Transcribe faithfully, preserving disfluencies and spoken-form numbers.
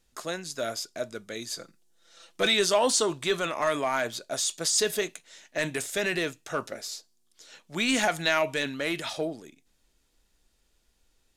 cleansed us at the basin. But he has also given our lives a specific and definitive purpose. We have now been made holy.